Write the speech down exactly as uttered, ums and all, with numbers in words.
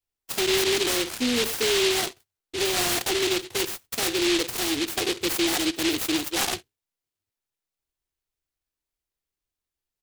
And remember, if he is saying that they are a minute push targeting the Clintons, that we're pushing that information as well.